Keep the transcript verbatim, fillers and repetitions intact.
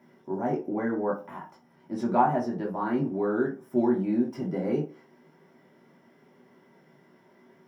right where we're at. And so God has a divine word for you today.